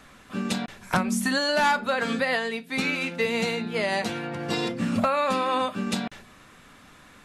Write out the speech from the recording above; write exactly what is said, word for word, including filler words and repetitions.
I'm still alive, but I'm barely breathing, yeah. Oh.